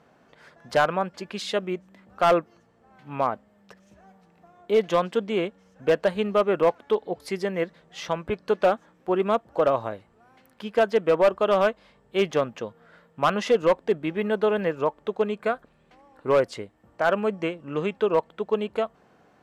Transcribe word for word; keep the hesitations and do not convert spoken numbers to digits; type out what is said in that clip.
German চিকিৎসাবিদ curl math এ যন্ত্র দিয়ে ব্যথাহীনভাবে রক্ত অক্সিজেনের সম্পৃক্ততা পরিমাপ করা হয়। কী কাজে ব্যবহার করা হয় এই যন্ত্র? মানুষের রক্তে বিভিন্ন ধরনের রক্তকণিকা রয়েছে, তার মধ্যে লোহিত রক্তকণিকা